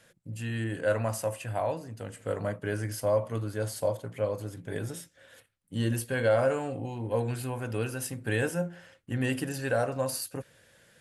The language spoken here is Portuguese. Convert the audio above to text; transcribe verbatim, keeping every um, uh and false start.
de era uma soft house, então tipo era uma empresa que só produzia software para outras empresas. E eles pegaram o- alguns desenvolvedores dessa empresa e meio que eles viraram nossos